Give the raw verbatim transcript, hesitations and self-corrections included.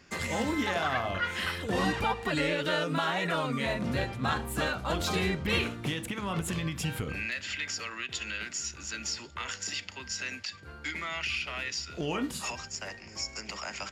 Oh yeah! Unpopuläre Meinungen mit Matze und Stübi. Jetzt gehen wir mal ein bisschen in die Tiefe. Netflix Originals sind zu achtzig Prozent immer scheiße. Und? Hochzeiten sind doch einfach